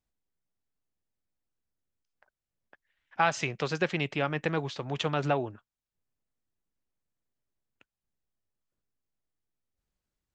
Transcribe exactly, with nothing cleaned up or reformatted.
Ah, sí, entonces definitivamente me gustó mucho más la uno.